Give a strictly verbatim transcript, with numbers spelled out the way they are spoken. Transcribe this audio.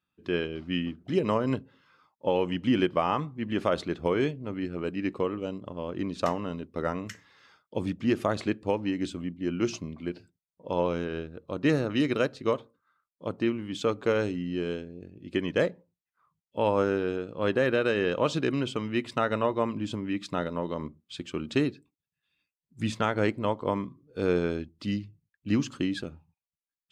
at vi bliver nøgne, og vi bliver lidt varme. Vi bliver faktisk lidt høje, når vi har været i det kolde vand og ind i saunaen et par gange. Og vi bliver faktisk lidt påvirket, så vi bliver løsnet lidt. Og, øh, og det har virket rigtig godt, og det vil vi så gøre i, øh, igen i dag. Og, øh, og i dag der er der også et emne, som vi ikke snakker nok om, ligesom vi ikke snakker nok om seksualitet. Vi snakker ikke nok om øh, de livskriser,